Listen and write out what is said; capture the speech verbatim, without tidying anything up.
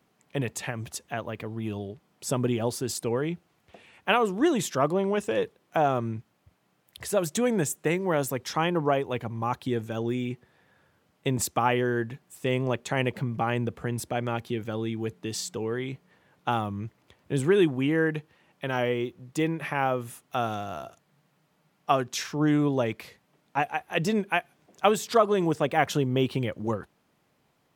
an attempt at like a real somebody else's story. And I was really struggling with it. Um, cause I was doing this thing where I was like trying to write like a Machiavelli inspired thing, like trying to combine The Prince by Machiavelli with this story. Um, it was really weird. And I didn't have, uh, a true, like, I, I, I didn't, I, I was struggling with like actually making it work.